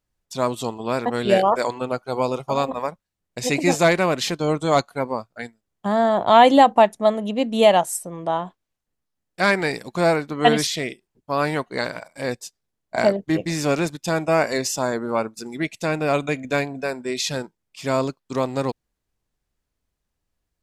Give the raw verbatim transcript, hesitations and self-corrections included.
Trabzonlular Hadi böyle ya. de onların akrabaları falan da Aa, var. Ya ne kadar. sekiz daire var işte dördü akraba. Aynen. Ha, aile apartmanı gibi bir yer aslında. Yani o kadar da böyle Karışık. şey falan yok. Yani evet. Yani bir Karışık. biz varız, bir tane daha ev sahibi var bizim gibi. İki tane de arada giden giden değişen kiralık duranlar